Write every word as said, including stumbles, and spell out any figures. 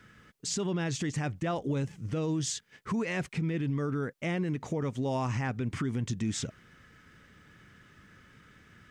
civil magistrates have dealt with those who have committed murder and in a court of law have been proven to do so.